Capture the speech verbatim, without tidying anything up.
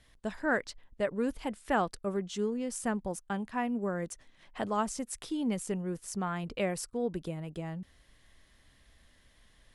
The hurt that Ruth had felt over Julia Semple's unkind words had lost its keenness in Ruth's mind ere school began again.